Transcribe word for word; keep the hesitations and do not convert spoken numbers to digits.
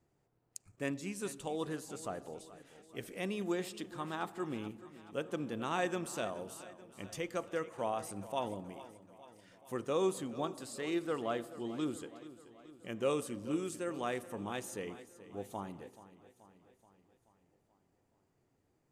Then Jesus told his disciples, "If any wish to come after me, let them deny themselves and take up their cross and follow me. For those who want to save their life will lose it, and those who lose their life for my sake will find it."